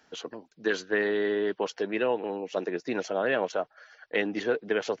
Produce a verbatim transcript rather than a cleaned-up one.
eso, non? Desde, pois, te miro Santa Cristina, San Adrián, o sea, en diversas